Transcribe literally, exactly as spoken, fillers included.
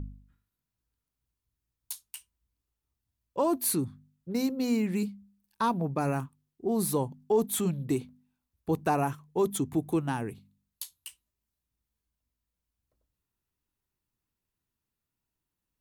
Otu n'ime iri amụbara ụzọ otu nde pụtara otu puku narị.